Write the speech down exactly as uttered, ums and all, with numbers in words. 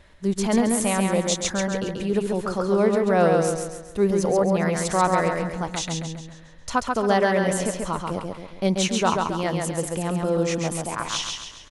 Lieutenant Sandridge turned a beautiful couleur de rose through his ordinary strawberry complexion, tucked the letter in his hip pocket, and chewed off the ends of his gamboge mustache.